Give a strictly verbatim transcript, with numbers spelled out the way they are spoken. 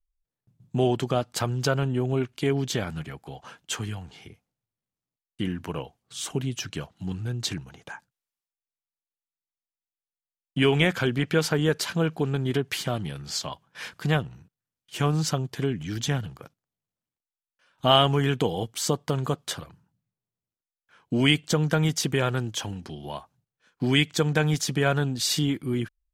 모두가 잠자는 용을 깨우지 않으려고 조용히 일부러 소리 죽여 묻는 질문이다. 용의 갈비뼈 사이에 창을 꽂는 일을 피하면서 그냥 현 상태를 유지하는 것, 아무 일도 없었던 것처럼 우익정당이 지배하는 정부와 우익정당이 지배하는 시의회,